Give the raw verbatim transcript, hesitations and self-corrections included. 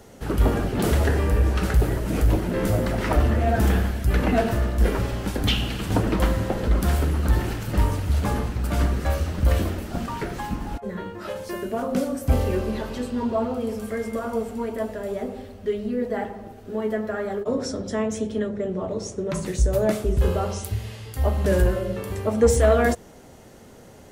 So the bottle will stay here. We have just one bottle. It is the first bottle of Moët Impérial, the year that Moët Impérial. Oh, sometimes he can open bottles. The master seller, he's the boss of the of the cellars.